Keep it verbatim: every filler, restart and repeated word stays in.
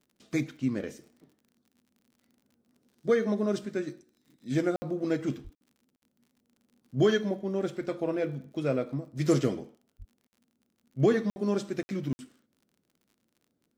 tey kii meresi boo yëg ma ko noo respecté général boobu na cuutu boo yëg ma ko noo respecté colonel Kuzala kuma Victor Chongo boo yëg ma ko noo respecté Kilutrus